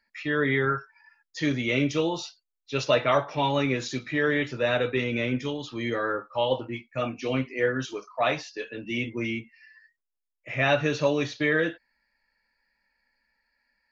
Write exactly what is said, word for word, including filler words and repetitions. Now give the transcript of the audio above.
superior to the angels, just like our calling is superior to that of being angels. We are called to become joint heirs with Christ, if indeed we have his Holy Spirit.